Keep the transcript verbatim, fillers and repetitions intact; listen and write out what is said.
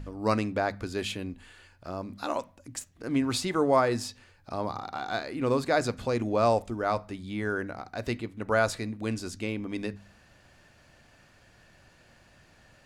a running back position. Um, I don't. I mean, receiver wise, um, I, you know, those guys have played well throughout the year, and I think if Nebraska wins this game, I mean, they,